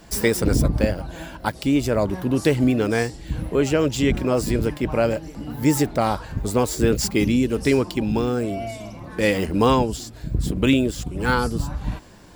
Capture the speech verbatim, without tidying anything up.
Extensa nessa terra. Aqui, Geraldo, tudo termina, né? Hoje é um dia que nós vimos aqui para visitar os nossos entes queridos. Eu tenho aqui mãe, é, irmãos, sobrinhos, cunhados.